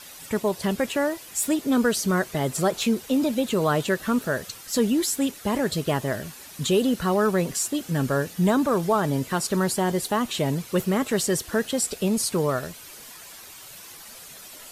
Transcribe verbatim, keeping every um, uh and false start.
Comfortable temperature? Sleep Number smart beds let you individualize your comfort, so you sleep better together. J D Power ranks Sleep Number number one in customer satisfaction with mattresses purchased in-store.